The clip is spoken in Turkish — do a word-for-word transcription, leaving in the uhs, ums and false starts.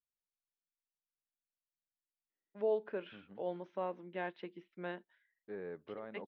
Hı Walker hı. olması lazım gerçek ismi. Eee, Brian